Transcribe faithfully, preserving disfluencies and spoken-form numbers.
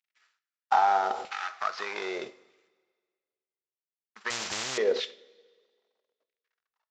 a, a fazer vender